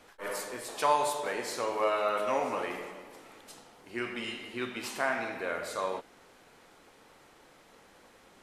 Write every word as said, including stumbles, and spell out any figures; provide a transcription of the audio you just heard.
It's, it's Charles' place, so uh, normally he'll be, he'll be standing there. So